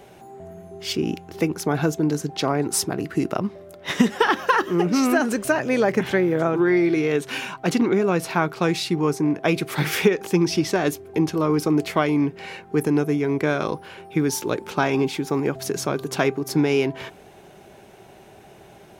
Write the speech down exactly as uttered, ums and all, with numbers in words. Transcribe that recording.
She thinks my husband is a giant smelly poo bum. Mm-hmm. She sounds exactly like a three-year-old. Really is. I didn't realise how close she was in age-appropriate things she says until I was on the train with another young girl who was like playing, and she was on the opposite side of the table to me, and